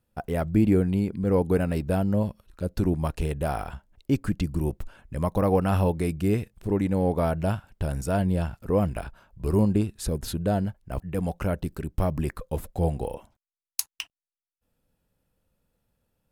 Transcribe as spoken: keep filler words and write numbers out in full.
ya birioni mĩrongo ĩna na ithano gaturuma kenda. Equity Group nĩ makoragwo na honge ingĩ bũrũri-inĩ wa Uganda, Tanzania, Rwanda, Burundi, South Sudan na Democratic Republic of Congo.